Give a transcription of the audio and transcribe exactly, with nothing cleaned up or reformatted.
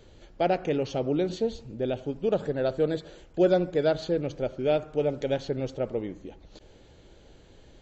para que los abulenses de las futuras generaciones puedan quedarse en nuestra ciudad, puedan quedarse en nuestra provincia.